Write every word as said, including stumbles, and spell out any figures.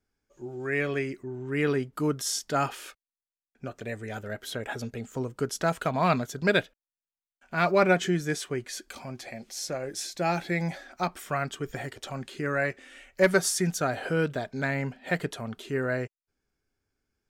Really, really good stuff. Not that every other episode hasn't been full of good stuff. Come on, let's admit it. Uh, why did I choose this week's content? So, starting up front with the Hecaton Kyrie. Ever since I heard that name, Hecaton Kyrie,